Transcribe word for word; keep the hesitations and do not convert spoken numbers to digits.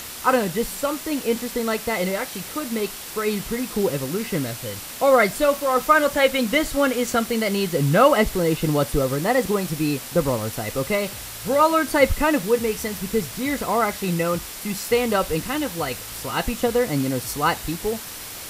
I don't know, just something interesting like that, and it actually could make for a pretty cool evolution method. Alright, so for our final typing, this one is something that needs no explanation whatsoever, and that is going to be the Brawler type, okay? Brawler type kind of would make sense because gears are actually known to stand up and kind of like slap each other and, you know, slap people.